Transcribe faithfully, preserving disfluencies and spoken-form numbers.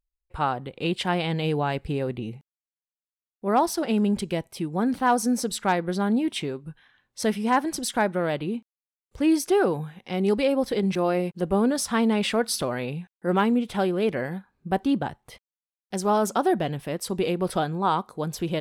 Pod, H I N A Y P O D. We're also aiming to get to one thousand subscribers on YouTube, so if you haven't subscribed already, please do, and you'll be able to enjoy the bonus Hainai short story, Remind Me to Tell You Later, Batibat, as well as other benefits we'll be able to unlock once we hit